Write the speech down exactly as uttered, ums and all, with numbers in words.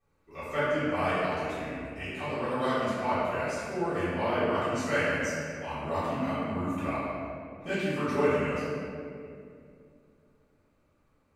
Affected by Altitude, a Colorado Rockies podcast for and by Rockies fans on Rocky Mountain Rooftop. Thank you for joining us.